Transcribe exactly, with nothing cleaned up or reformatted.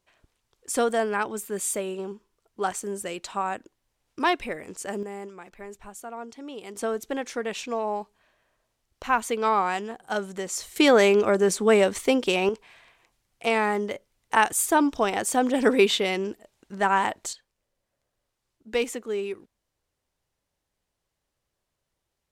So then that was the same lessons they taught my parents, and then my parents passed that on to me. And so it's been a traditional passing on of this feeling or this way of thinking. And at some point, at some generation, that basically